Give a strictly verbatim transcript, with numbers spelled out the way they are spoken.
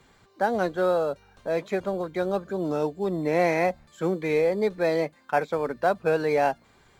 당은 저 최통국 정업 중 어군네 송대 니베 가르쳐버렸다 별이야